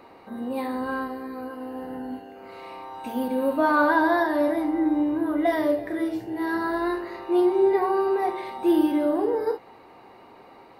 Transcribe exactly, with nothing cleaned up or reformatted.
തിരുവാറന്മുള കൃഷ്ണ നിന്നോമൽ തിരു